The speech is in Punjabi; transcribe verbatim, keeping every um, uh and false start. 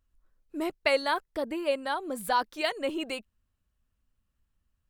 ਮੈਂ ਪਹਿਲਾਂ ਕਦੇ ਇੰਨਾ ਮਜ਼ਾਕੀਆ ਨਹੀਂ ਦੇਖਿਆ!